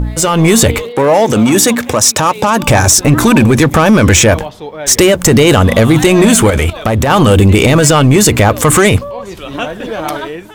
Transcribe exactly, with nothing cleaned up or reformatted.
Amazon Music for all the music plus top podcasts included with your Prime membership. Stay up to date on everything newsworthy by downloading the Amazon Music app for free.